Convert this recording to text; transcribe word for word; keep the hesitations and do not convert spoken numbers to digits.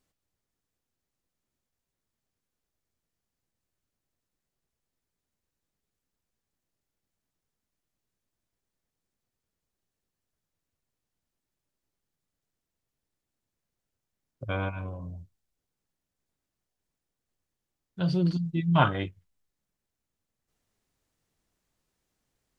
呃，那是日内买